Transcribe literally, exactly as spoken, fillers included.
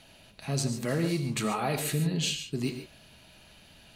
has a very dry finish with the